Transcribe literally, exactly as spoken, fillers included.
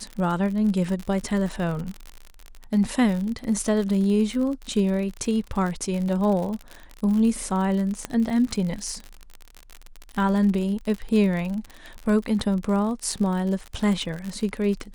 rather than give it by telephone, and found, instead of the usual cheery tea party in the hall, only silence and emptiness. Allenby, appearing, broke into a broad smile of pleasure as he greeted